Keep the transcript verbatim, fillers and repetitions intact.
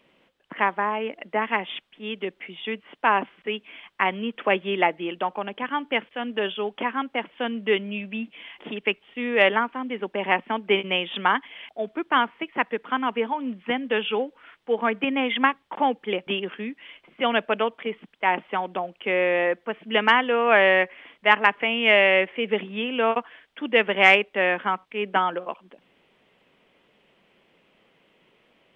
travaillent d'arrache-pied depuis jeudi passé à nettoyer la ville. Donc, on a quarante personnes de jour, quarante personnes de nuit qui effectuent euh, l'ensemble des opérations de déneigement. On peut penser que ça peut prendre environ une dizaine de jours pour un déneigement complet des rues si on n'a pas d'autres précipitations. Donc, euh, possiblement, là, euh, vers la fin euh, février, là, tout devrait être euh, rentré dans l'ordre.